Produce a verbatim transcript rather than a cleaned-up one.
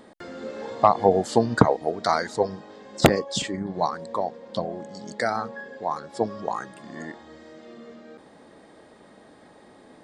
八號風球好大風，赤柱環角道依家橫風橫雨